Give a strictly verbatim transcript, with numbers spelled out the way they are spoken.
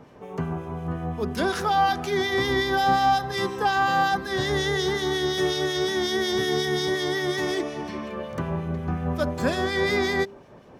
ותחכי עמיתני ותהי